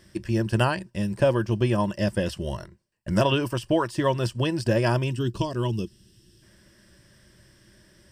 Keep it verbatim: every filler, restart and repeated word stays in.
eight p m tonight, and coverage will be on F S one. And that'll do it for sports here on this Wednesday. I'm Andrew Carter on the